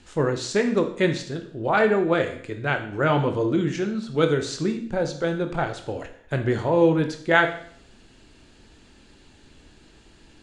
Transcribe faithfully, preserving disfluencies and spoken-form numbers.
For a single instant, wide awake in that realm of illusions, whither sleep has been the passport, and behold its gap.